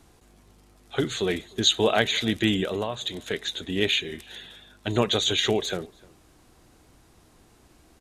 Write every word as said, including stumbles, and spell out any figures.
Hopefully, this will actually be a lasting fix to the issue, and not just a short-term